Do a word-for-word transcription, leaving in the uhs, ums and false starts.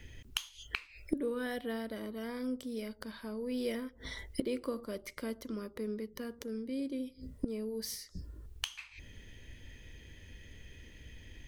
Duara la rangi ya kahawia liko katikati mwa pembe tatu mbili nyeusi.